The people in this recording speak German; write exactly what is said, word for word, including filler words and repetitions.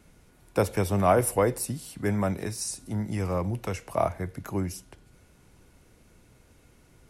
Das Personal freut sich, wenn man es in ihrer Muttersprache begrüßt.